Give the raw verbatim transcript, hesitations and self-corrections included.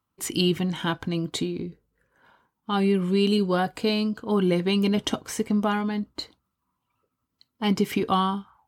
it's even happening to you. Are you really working or living in a toxic environment? And if you are,